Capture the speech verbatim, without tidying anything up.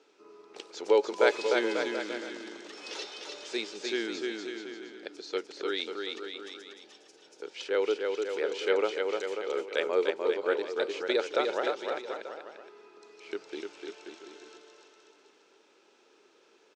So welcome back to season two, episode three of Sheltered. We have a shelter. So game over. Ready. That should be us done, right? Should be.